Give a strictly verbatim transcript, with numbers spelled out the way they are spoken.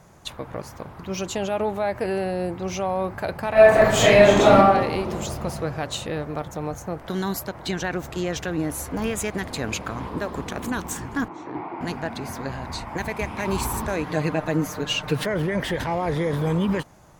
po prostu. Dużo ciężarówek, dużo karetek przejeżdża i to wszystko słychać bardzo mocno. Tu non-stop ciężarówki jeżdżą, jest, no jest jednak ciężko. Dokucza w nocy, nocy. Najbardziej słychać. Nawet jak pani stoi, to chyba pani słyszy. To coraz większy hałas jest, no niby